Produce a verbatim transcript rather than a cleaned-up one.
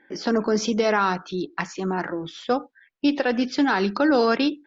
Sono considerati, assieme al rosso, i tradizionali colori